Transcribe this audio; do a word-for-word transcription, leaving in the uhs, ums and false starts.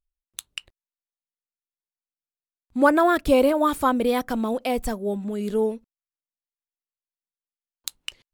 Mwana wa kere wa family ya Kamau etagwo Muiru.